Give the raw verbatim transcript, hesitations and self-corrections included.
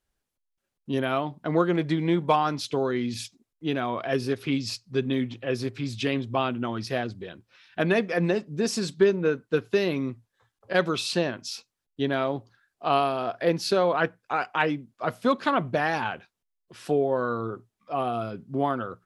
you know, and we're going to do new Bond stories, you know, as if he's the new, as if he's James Bond and always has been. And they, and th- this has been the, the thing ever since, you know? Uh, and so I, I, I feel kind of bad for uh, Warner,